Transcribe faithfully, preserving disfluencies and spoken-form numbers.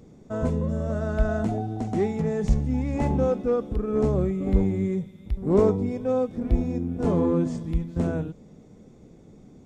είναι σκήνο το πρωί, κόκκινο κρίνο στην άλλη.